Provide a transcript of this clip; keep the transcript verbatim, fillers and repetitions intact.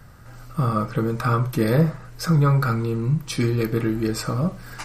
어, 그러면 다 함께 성령 강림 주일 예배를 위해서